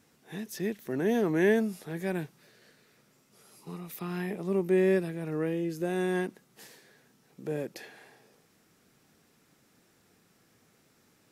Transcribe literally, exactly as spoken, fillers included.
that's it for now, man. I gotta modify it a little bit. I gotta raise that. But